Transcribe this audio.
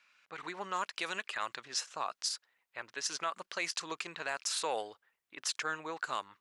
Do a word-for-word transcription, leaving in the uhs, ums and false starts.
But we will not give an account of his thoughts, and this is not the place to look into that soul. Its turn will come.